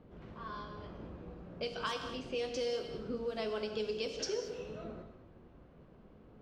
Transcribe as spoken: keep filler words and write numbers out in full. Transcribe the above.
Um, if I could be Santa, who would I want to give a gift to?